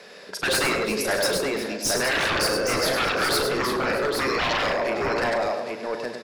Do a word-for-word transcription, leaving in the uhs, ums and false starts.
especially in these types of scenarios. It's, it's, it's, it's, it's, it's, it's, it's, it's, it's,